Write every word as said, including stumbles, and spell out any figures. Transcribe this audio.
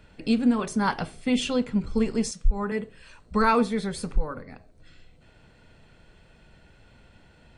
Even though it's not officially completely supported, browsers are supporting it.